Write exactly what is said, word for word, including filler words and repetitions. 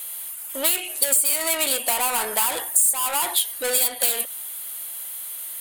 Rip decide debilitar a Vandal Savage mediante el